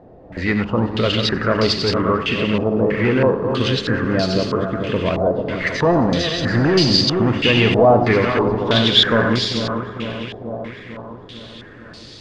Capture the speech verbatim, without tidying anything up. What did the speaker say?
Zjednoczonej Prawicy, Prawa i Sprawiedliwości, to możemy wiele korzystnych zmian dla Polski wprowadzać. Chcemy zmienić myślenie władzy o Kurdystanie Wschodnim.